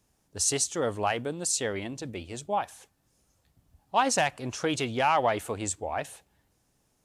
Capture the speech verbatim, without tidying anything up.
the sister of Laban the Syrian, to be his wife. Isaac entreated Yahweh for his wife,